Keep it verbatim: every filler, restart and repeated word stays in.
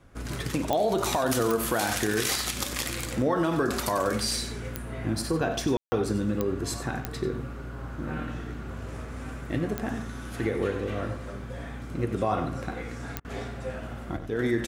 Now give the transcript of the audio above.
I think all the cards are refractors, more numbered cards, and I've still got two autos in the middle of this pack too. End of the pack? Forget where they are. I think at the bottom of the pack. All right, there are your